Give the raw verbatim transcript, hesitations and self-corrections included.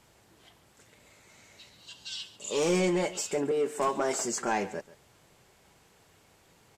And it's gonna be for my subscriber.